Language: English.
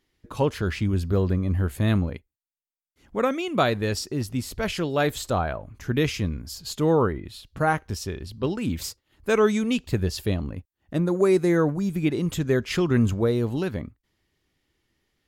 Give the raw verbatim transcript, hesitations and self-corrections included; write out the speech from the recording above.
culture she was building in her family. What I mean by this is the special lifestyle, traditions, stories, practices, beliefs that are unique to this family, and the way they are weaving it into their children's way of living.